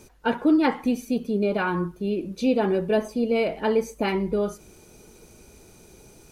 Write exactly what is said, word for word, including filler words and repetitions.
Alcuni artisti itineranti girano il Brasile allestendo